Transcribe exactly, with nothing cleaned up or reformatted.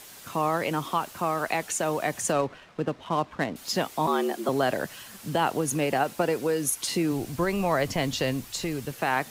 car in a hot car, X O X O, with a paw print on the letter. That was made up, but it was to bring more attention to the fact